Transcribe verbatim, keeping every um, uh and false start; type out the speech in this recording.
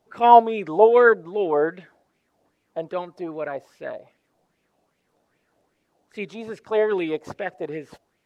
call me Lord, Lord, and don't do what I say. See, Jesus clearly expected his